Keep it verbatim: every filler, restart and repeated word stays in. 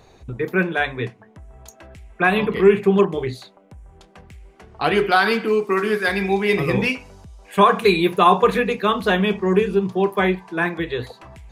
different language. Planning okay. to produce two more movies. Are you planning to produce any movie in Hello. Hindi? Shortly, if the opportunity comes, I may produce in four, five languages.